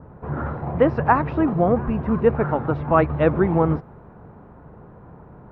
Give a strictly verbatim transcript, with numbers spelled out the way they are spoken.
This actually won't be too difficult despite everyone's